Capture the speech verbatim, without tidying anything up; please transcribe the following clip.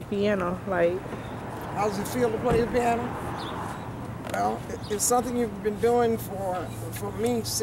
Piano, like. How does it feel to play the piano? Well, it's something you've been doing for, for me